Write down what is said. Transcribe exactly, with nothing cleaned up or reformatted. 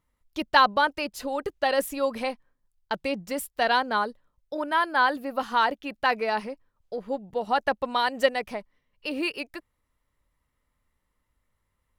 ਕਿਤਾਬਾਂ 'ਤੇ ਛੋਟ ਤਰਸਯੋਗ ਹੈ ਅਤੇ ਜਿਸ ਤਰ੍ਹਾਂ ਨਾਲ ਉਨ੍ਹਾਂ ਨਾਲ ਵਿਵਹਾਰ ਕੀਤਾ ਗਿਆ ਹੈ ਉਹ ਬਹੁਤ ਅਪਮਾਨਜਨਕ ਹੈ। ਇਹ ਇੱਕ